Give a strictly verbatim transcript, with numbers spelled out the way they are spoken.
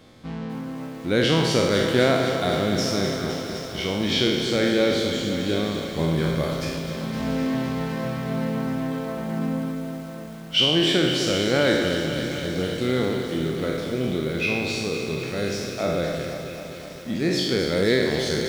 L'agence Avaca a vingt-cinq ans. Jean-Michel Saïla se souvient, première partie. Jean-Michel Saïla est un des fondateurs et le patron de l'agence de presse Avaca. Il espérait, en cette